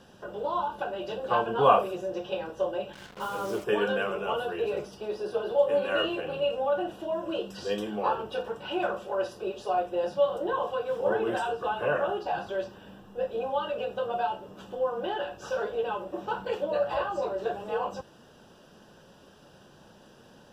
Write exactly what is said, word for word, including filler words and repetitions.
Bluff, and they didn't have enough reason to cancel me. Um, As if they didn't have enough reason. One of the excuses was, well, we need, we need more than four weeks they need more. Um, to prepare for a speech like this. Well, no, if what you're worried about is violent protesters, you want to give them about four minutes or, you know, four hours of announcement.